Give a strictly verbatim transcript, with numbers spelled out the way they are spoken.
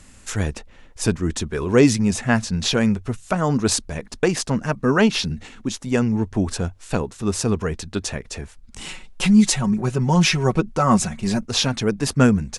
"Fred," said Rouletabille, raising his hat and showing the profound respect based on admiration which the young reporter felt for the celebrated detective, "can you tell me whether Monsieur Robert Darzac is at the chateau at this moment?"